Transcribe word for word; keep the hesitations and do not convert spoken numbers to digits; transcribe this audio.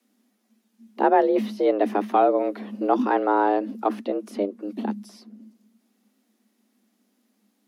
Dabei lief sie in der Verfolgung noch einmal auf den zehnten Platz.